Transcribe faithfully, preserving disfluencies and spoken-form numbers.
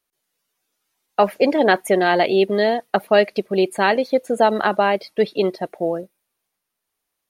Auf internationaler Ebene erfolgt die polizeiliche Zusammenarbeit durch Interpol.